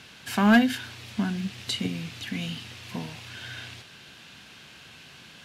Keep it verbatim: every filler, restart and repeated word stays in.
five, one, two, three, four,